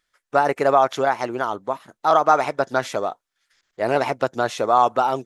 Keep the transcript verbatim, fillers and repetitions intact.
بعد كده بقعد شويه حلوين على البحر، اروح بقى بحب اتمشى بقى. يعني انا بحب اتمشى بقى، اقعد بقى